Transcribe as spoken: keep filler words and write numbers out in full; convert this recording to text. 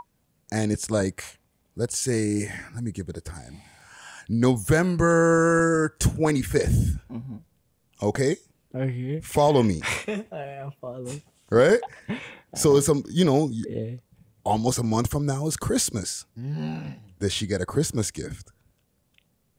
and it's like, let's say, let me give it a time. November twenty-fifth. Mm-hmm. Okay? Okay. Follow me. I am following. Right? So it's, um, you know, yeah. almost a month from now is Christmas. Mm. Does she get a Christmas gift?